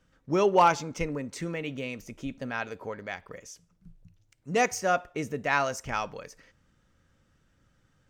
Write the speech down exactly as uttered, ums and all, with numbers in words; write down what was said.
Will Washington win too many games to keep them out of the quarterback race? Next up is the Dallas Cowboys.